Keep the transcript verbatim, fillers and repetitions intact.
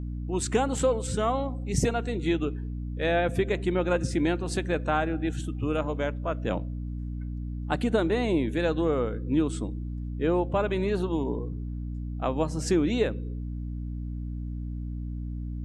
buscando solução e sendo atendido. É, fica aqui meu agradecimento ao secretário de Infraestrutura, Roberto Patel. Aqui também, vereador Nilson, eu parabenizo a Vossa Senhoria